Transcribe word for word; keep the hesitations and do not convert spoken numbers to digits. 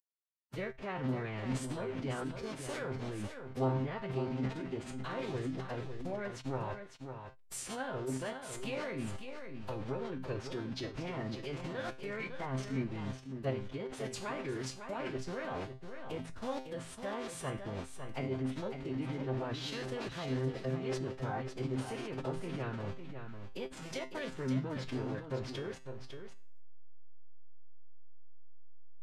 Their catamaran slowed down considerably while navigating through this island of Forest Rock. Slow but scary. A roller coaster in Japan is not very fast moving, but it gives its riders quite a thrill. It's called the Sky Cycle, and it is located in the Washozu Highland Amusement Park in the city of Okayama. It's different from most roller coasters.